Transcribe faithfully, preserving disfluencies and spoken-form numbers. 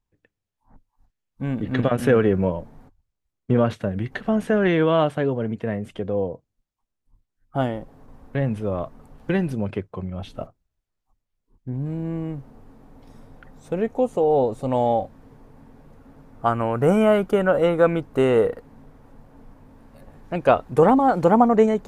うんうビッグバンセオんリーも見ましたね。ビッグバンセオリーは最後まで見てないんですけど、うん。はい。フレンズは、フレンズも結構見ました。うーん。それこそ、その、あの、恋愛系の映画見て、なんか、ドラマ、ドラマの恋愛